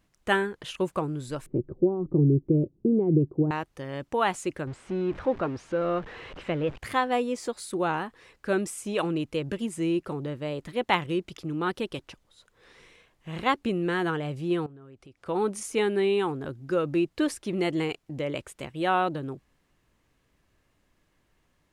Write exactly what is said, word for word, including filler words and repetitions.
Tant, je trouve qu'on nous offre de croire qu'on était inadéquate, euh, pas assez comme ci, trop comme ça, qu'il fallait travailler sur soi, comme si on était brisé, qu'on devait être réparé puis qu'il nous manquait quelque chose. Rapidement dans la vie, on a été conditionnés, on a gobé tout ce qui venait de l'extérieur, de nos